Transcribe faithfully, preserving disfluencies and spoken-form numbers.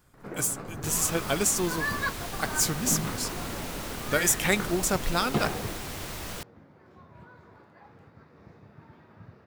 Es, das ist halt alles so, so Aktionismus. Da ist kein großer Plan dahinter.